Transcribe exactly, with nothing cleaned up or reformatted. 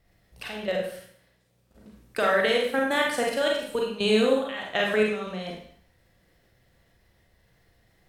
kind of guarded from that, because I feel like if we knew at every moment